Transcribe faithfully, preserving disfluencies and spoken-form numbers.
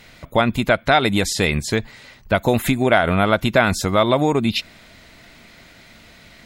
Quantità tale di assenze da configurare una latitanza dal lavoro di